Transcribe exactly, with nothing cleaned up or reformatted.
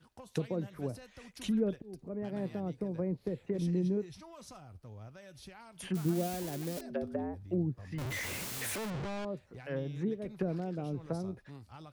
t'as pas le choix. Kyoto, première intention, vingt-septième minute. Tu dois la mettre dedans aussi. Une passe euh, directement dans le centre.